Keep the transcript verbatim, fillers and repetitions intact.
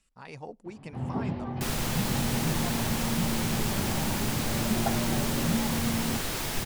I hope we can find them.